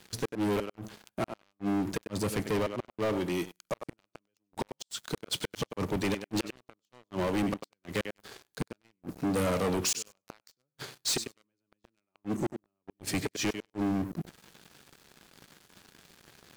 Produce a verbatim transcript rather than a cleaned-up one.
estem millorant en temes d'efecte hivernacle, vull dir, un cost que després repercutirà ja no tan sols amb el vint per cent aquest que tenim de reducció de la taxa, sinó que a més a més generar una bonificació, un